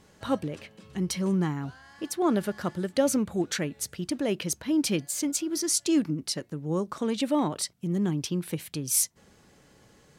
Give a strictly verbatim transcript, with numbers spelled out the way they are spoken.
Public until now. It's one of a couple of dozen portraits Peter Blake has painted since he was a student at the Royal College of Art in the nineteen fifties.